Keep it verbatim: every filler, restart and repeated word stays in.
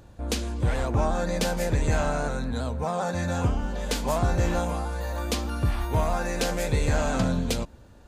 You're one in a million, you're one in a, one in a, one in a million.